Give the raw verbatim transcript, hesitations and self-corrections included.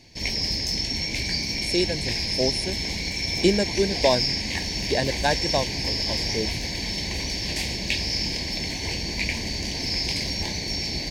Cedern sind große, immergrüne Bäume, die eine breite Baumkrone ausbilden.